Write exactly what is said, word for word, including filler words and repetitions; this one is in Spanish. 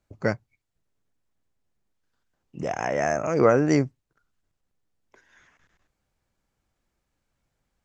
Busca. Ya, ya, no, igual. y-